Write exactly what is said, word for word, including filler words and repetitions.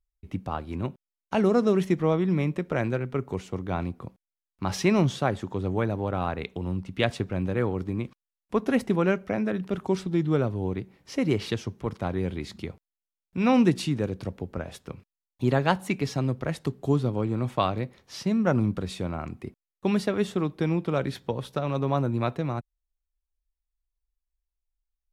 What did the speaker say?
e ti paghino, allora dovresti probabilmente prendere il percorso organico. Ma se non sai su cosa vuoi lavorare o non ti piace prendere ordini, potresti voler prendere il percorso dei due lavori se riesci a sopportare il rischio. Non decidere troppo presto. I ragazzi che sanno presto cosa vogliono fare sembrano impressionanti, come se avessero ottenuto la risposta a una domanda di matematica